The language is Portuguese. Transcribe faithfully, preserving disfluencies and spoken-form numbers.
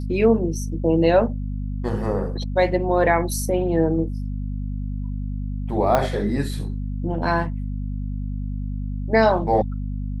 filmes, entendeu? Aham. Acho que vai demorar uns cem anos. Tu acha isso? Ah, não, Bom.